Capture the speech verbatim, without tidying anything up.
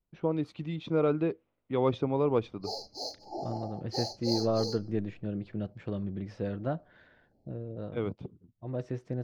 Şu an eskidiği için herhalde yavaşlamalar başladı. Anladım. S S D vardır diye düşünüyorum iki bin altmış olan bir bilgisayarda. Ee, Evet. Ama S S D'nin